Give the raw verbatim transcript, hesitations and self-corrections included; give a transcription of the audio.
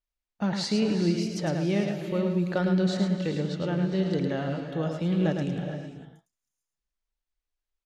Así Luis Xavier fue ubicándose entre los grandes de la actuación latina.